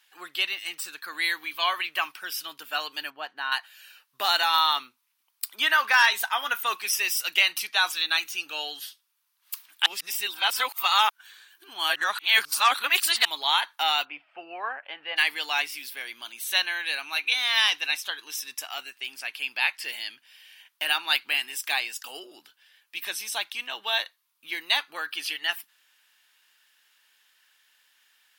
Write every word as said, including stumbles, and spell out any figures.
we're getting into the career. We've already done personal development and whatnot. But, um, you know, guys, I want to focus this, again, two thousand nineteen goals. This is a lot uh, before, and then I realized he was very money-centered, and I'm like, eh, then I started listening to other things. I came back to him, and I'm like, man, this guy is gold. Because he's like, you know what? Your network is your net.